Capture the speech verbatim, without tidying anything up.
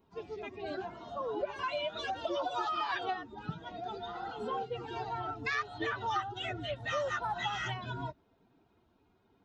That's not what is development!